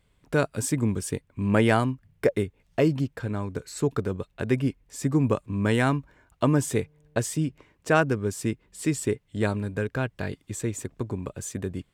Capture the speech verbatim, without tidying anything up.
ꯇ ꯑꯁꯤꯒꯨꯝꯕꯁꯦ ꯃꯌꯥꯝ ꯀꯛꯑꯦ ꯑꯩꯒꯤ ꯈꯅꯥꯎꯗ ꯁꯣꯛꯀꯗꯕ ꯑꯗꯒꯤ ꯁꯤꯒꯨꯝꯕ ꯃꯌꯥꯝ ꯑꯃꯁꯦ ꯑꯁꯤ ꯆꯥꯗꯕꯁꯤ ꯁꯤꯁꯦ ꯌꯥꯝꯅ ꯗꯔꯀꯥꯔ ꯇꯥꯏ ꯏꯁꯩ ꯁꯛꯄꯒꯨꯝꯕ ꯑꯁꯤꯗꯗꯤ꯫